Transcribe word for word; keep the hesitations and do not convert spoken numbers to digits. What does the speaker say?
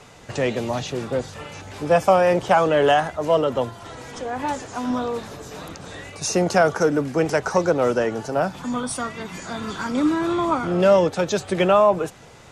Tagan Marshall Grip. Beth I encounter le a bhla dom. Dúir head an bhfuil Tá sin ceann chu le buint le cogan ar dhéigeanta na? An bhfuil is an animar lór? No, tá just a gnáb